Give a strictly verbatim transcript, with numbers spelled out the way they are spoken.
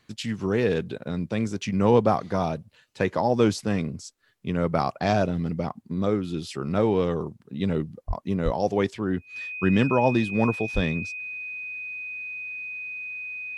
that you've read and things that you know about God, take all those things, you know, about Adam and about Moses or Noah or, you know, you know, all the way through. Remember all these wonderful things.